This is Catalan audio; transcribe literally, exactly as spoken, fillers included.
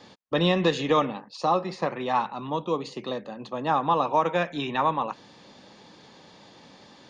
Veníem de Girona, Salt i Sarrià, amb moto o bicicleta, ens banyàvem a la gorga i dinàvem a la